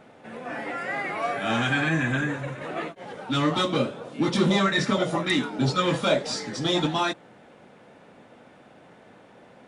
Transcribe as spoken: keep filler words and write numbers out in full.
Now remember, what you're hearing is coming from me. There's no effects. It's me and the mic.